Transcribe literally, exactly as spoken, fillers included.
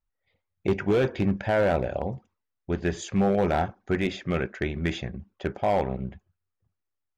It worked in parallel with the smaller British military mission to Poland.